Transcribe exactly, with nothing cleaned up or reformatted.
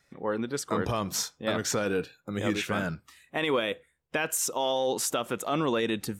or in the Discord. I'm pumped. Yeah. I'm excited. I'm a That'll huge fan. Anyway, that's all stuff that's unrelated to